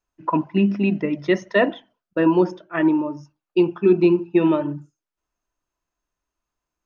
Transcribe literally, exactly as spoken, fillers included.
completely digested by most animals, including humans.